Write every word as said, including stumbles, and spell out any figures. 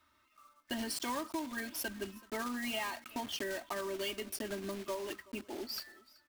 The historical roots of the Buryat culture are related to the Mongolic peoples.